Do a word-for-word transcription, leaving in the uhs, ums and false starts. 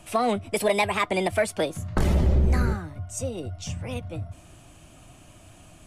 phone, this would have never happened in the first place. Nah, dude, tripping.